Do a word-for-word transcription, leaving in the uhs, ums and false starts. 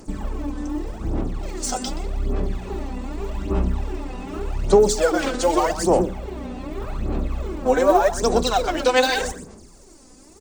先に。どうして矢上部長があいつを？俺はあいつのことなんか認めないです。